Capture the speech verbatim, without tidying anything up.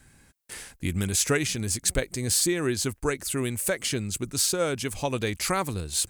The administration is expecting a series of breakthrough infections with the surge of holiday travellers.